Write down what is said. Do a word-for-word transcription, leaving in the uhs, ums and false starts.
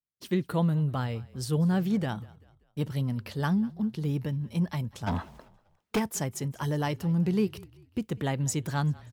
Willkommen bei Sona Vida. Wir bringen Klang und Leben in Einklang. Derzeit sind alle Leitungen belegt. Bitte bleiben Sie dran